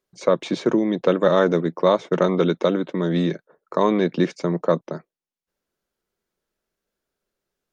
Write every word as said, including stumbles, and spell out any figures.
Saab siseruumi, talveaeda või klaasverandale talvitama viia, ka on neid lihtsam katta.